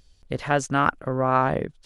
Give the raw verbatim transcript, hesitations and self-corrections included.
It has not arrived.